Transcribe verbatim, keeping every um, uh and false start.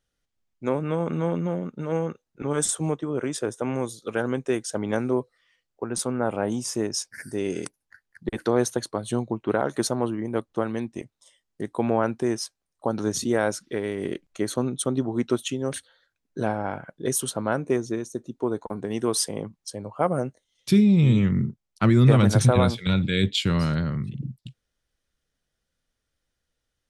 No, no, no, no, no, no es un motivo de risa. Estamos realmente examinando cuáles son las raíces de, de toda esta expansión cultural que estamos viviendo actualmente. De cómo antes, cuando decías eh, que son, son dibujitos chinos, la, estos amantes de este tipo de contenido se, se enojaban Sí, y ha habido un te avance amenazaban. generacional, de hecho. em, Sí,